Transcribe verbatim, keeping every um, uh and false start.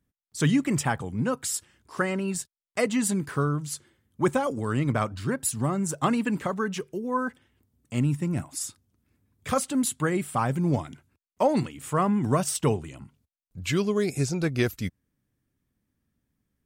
so you can tackle nooks, crannies, edges, and curves without worrying about drips, runs, uneven coverage, or anything else. Custom Spray five in one. Only from Rust-Oleum. Jewelry isn't a gift you